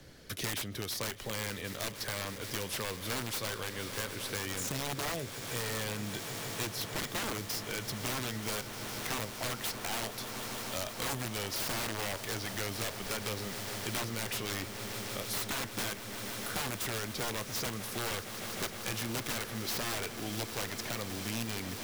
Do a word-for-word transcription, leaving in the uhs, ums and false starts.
to a site plan in Uptown at the old Charlotte Observer site right near the Panther Stadium. Same day. And it's pretty cool. It's, it's a building that kind of arcs out uh, over the sidewalk as it goes up, but that doesn't, it doesn't actually uh, start that curvature until about the seventh floor. But as you look at it from the side, it will look like it's kind of leaning